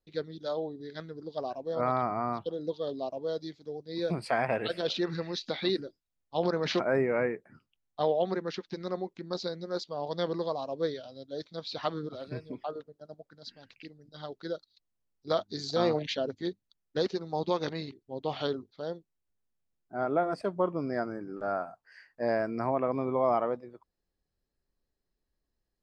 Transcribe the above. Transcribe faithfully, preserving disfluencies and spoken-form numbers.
جميل قوي بيغني باللغه العربيه، اه وانا كان اه. بالنسبه لي اللغه العربيه دي في الاغنيه مش عارف. حاجه شبه مستحيله. عمري ما شفت، ايوه ايوه. او عمري ما شفت ان انا ممكن مثلا ان انا اسمع اغنيه باللغه العربيه. انا لقيت نفسي حابب الاغاني وحابب ان انا ممكن اسمع كتير منها وكده. لا ازاي اه ومش عارف ايه. لقيت ان الموضوع جميل، موضوع حلو، فاهم. آه، لا انا شايف برضو ان يعني ال- آه، ان هو الاغاني باللغه العربيه دي